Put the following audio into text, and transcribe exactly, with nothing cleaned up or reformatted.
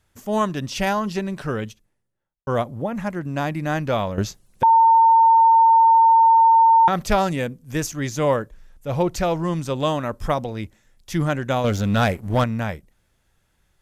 informed and challenged and encouraged for one hundred ninety-nine dollars. I'm telling you, this resort, the hotel rooms alone are probably two hundred dollars a night, one night.